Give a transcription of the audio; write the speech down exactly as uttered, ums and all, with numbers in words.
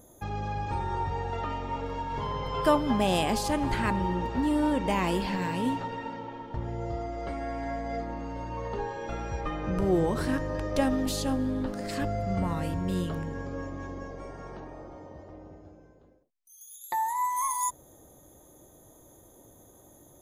Công mẹ sanh thành như đại hải, bủa khắp trăm sông khắp mọi miền.